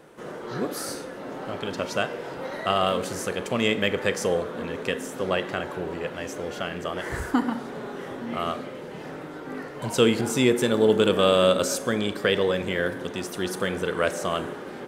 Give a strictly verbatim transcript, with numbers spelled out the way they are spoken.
Whoops, not gonna touch that. Uh, which is like a twenty-eight megapixel, and it gets the light kind of cool. You get nice little shines on it. uh, and so you can see it's in a little bit of a, a springy cradle in here with these three springs that it rests on.